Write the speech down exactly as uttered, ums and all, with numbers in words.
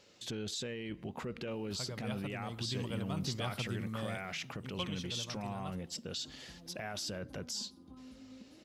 to say, well, crypto is kind of the opposite. You know, when stocks are going to crash, crypto is going to be strong. It's this, this asset that's